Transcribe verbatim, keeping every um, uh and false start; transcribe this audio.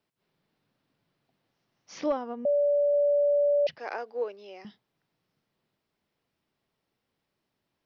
Слава м***шка агония.